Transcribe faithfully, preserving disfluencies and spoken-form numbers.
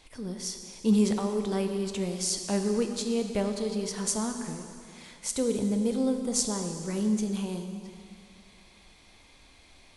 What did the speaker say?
Nicholas, in his old lady's dress, over which he had belted his hussar coat, stood in the middle of the sleigh, reins in hand.